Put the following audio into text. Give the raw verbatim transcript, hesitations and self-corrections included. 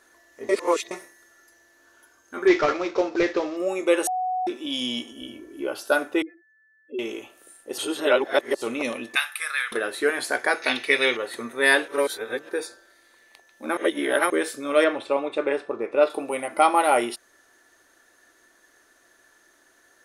el coche. Un amplificador muy completo, muy versátil y, y, y bastante... Eh, eso será algo de sonido. El tanque de reverberación está acá, tanque de reverberación real, procedentes. Una belleza, pues no lo había mostrado muchas veces por detrás con buena cámara. Ahí